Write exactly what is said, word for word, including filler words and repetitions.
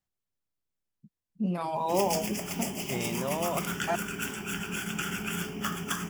No. Que no.